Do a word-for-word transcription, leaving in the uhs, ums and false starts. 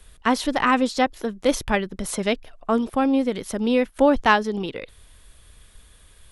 As for the average depth of this part of the Pacific, I'll inform you that it's a mere four thousand meters.